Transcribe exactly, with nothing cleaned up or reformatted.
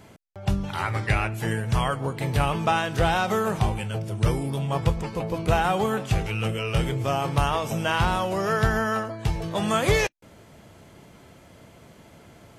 I'm a God-fearing, hard-working combine driver, hogging up the road on my p-p-p-plower, chugga-lugga-lugging five miles an hour on my